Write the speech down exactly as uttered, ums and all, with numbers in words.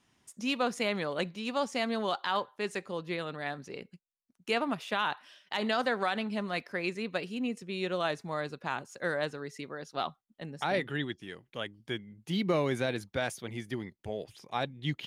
Deebo Samuel. Like, Deebo Samuel will out-physical Jalen Ramsey. Give him a shot. I know they're running him like crazy, but he needs to be utilized more as a pass or as a receiver as well in this game. I agree with you. Like, the Deebo is at his best when he's doing both. I you